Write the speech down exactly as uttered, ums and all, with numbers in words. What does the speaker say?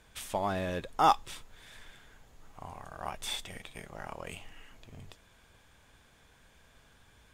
fired up. Alright, where are we?